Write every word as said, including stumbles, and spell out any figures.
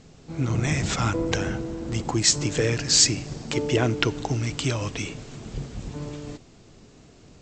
Non è fatta di questi versi che pianto come chiodi.